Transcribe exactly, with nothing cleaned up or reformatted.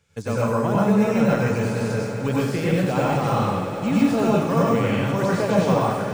As a reminder, with F A M dot com, use code PROGRAM for special offer.